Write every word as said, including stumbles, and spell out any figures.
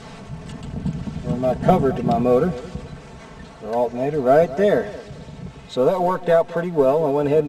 or my cover to my motor, or alternator right there. So that worked out pretty well. I went ahead